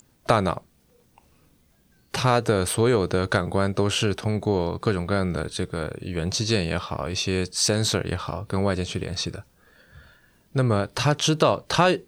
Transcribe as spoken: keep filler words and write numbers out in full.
大脑，它的所有的感官都是通过各种各样的这个元器件也好，一些 sensor 也好，跟外界去联系的。那么他知道，他